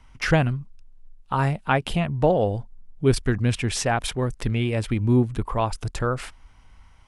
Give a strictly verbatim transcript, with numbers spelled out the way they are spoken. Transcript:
Trenham, I, I can't bowl, whispered Mister Sapsworth to me as we moved across the turf.